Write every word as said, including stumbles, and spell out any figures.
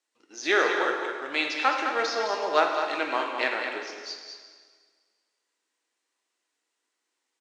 Zero work remains controversial on the left and among anarchists.